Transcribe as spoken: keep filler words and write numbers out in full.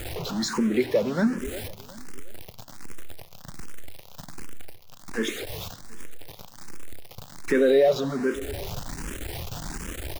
اتوبيس كومبليت تقريبا. قشطة كده ليه اظن بيت